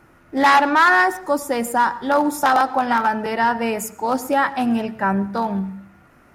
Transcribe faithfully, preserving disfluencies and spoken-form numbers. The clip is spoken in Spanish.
La armada escocesa lo usaba con la bandera de Escocia en el cantón.